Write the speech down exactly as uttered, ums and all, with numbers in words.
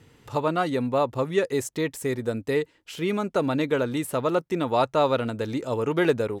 ಭವನ ಎಂಬ ಭವ್ಯ ಎಸ್ಟೇಟ್ ಸೇರಿದಂತೆ ಶ್ರೀಮಂತ ಮನೆಗಳಲ್ಲಿ ಸವಲತ್ತಿನ ವಾತಾವರಣದಲ್ಲಿ ಅವರು ಬೆಳೆದರು.